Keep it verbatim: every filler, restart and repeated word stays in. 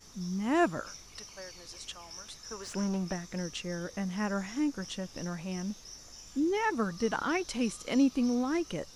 Never, declared Missus Chalmers, who was leaning back in her chair and had her handkerchief in her hand. Never did I taste anything like it.